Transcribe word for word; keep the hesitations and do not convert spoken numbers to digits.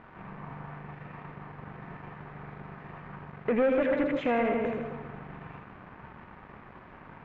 Ветер крепчает.